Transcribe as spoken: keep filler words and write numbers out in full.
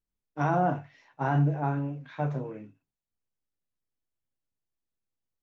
Ah, Anne, Anne Hathaway.